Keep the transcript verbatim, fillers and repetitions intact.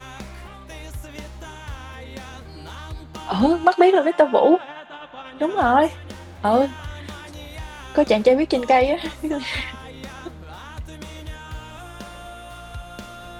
Ừ, mắt biết là Victor Vũ. Đúng rồi. Ừ, có chàng trai viết trên cây á.